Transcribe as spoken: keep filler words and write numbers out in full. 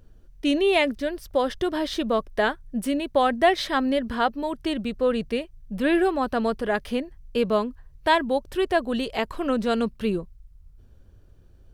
তিনি একজন স্পষ্টভাষী বক্তা, যিনি পর্দার সামনের ভাবমূর্তির বিপরীতে দৃঢ় মতামত রাখেন এবং তাঁর বক্তৃতাগুলি এখনও জনপ্রিয়।